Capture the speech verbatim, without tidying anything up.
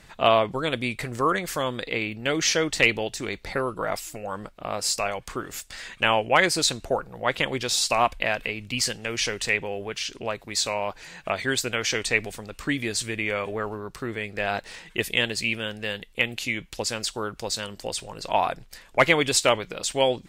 Uh, we're going to be converting from a no-show table to a paragraph form uh, style proof. Now, why is this important? Why can't we just stop at a decent no-show table, which, like we saw, uh, here's the no-show table from the previous video where we were proving that if n is even, then n cubed plus n squared plus n plus one is odd. Why can't we just stop with this? Well,